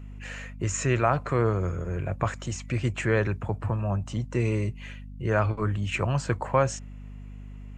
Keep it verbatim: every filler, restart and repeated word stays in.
Et c'est là que la partie spirituelle proprement dite et, et la religion se croisent.